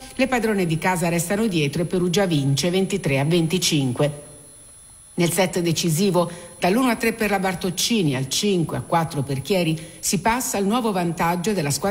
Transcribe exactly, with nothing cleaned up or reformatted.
Le padrone di casa restano dietro e Perugia vince ventitré a venticinque. Nel set decisivo, dall'uno a tre per la Bartoccini al cinque a quattro per Chieri, si passa al nuovo vantaggio della squadra